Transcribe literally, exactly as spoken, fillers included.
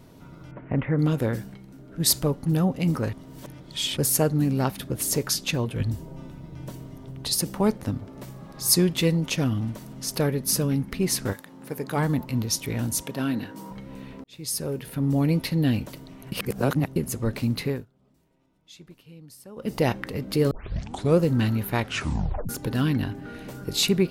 and her mother, who spoke no English, was suddenly left with six children. To support them, Su Jin Chong started sewing piecework for the garment industry on Spadina. She sewed from morning to night. Kids working too. She became so adept at dealing with clothing manufacturing in Spadina that she became